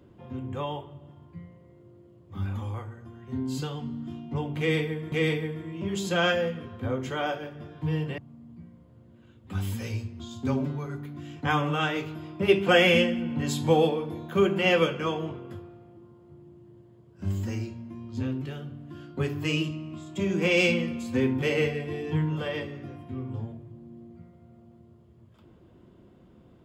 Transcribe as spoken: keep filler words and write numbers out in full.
And all my heart and some don't care, care your side about driving it. But things don't work out like they planned. This boy could never know the things I've done with these two hands. They're better left